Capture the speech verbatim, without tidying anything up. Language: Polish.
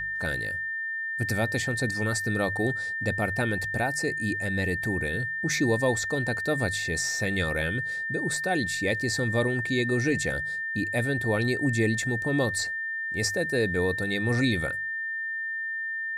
W dwa tysiące dwunastym roku Departament Pracy i Emerytury usiłował skontaktować się z seniorem, by ustalić, jakie są warunki jego życia i ewentualnie udzielić mu pomocy. Niestety było to niemożliwe.